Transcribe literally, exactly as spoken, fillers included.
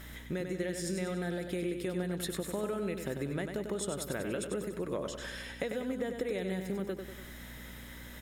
Με αντίδραση νέων αλλά και ηλικιωμένων ψηφοφόρων ήρθε αντιμέτωπος ο Αυστραλός Πρωθυπουργός. εβδομήντα τρία νέα θύματα